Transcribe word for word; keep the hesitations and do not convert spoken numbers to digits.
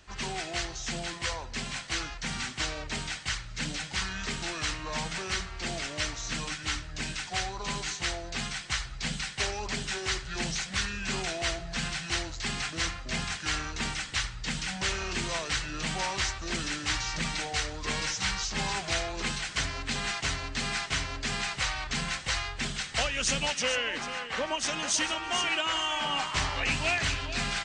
Esa noche, como se alucina Mayra. Ay, güey.